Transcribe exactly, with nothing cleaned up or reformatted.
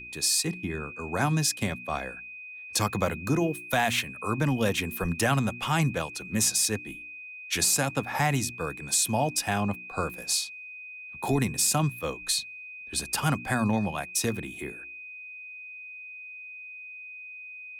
to sit here around this campfire and talk about a good old-fashioned urban legend from down in the Pine Belt of Mississippi, just south of Hattiesburg in the small town of Purvis. According to some folks, there's a ton of paranormal activity here.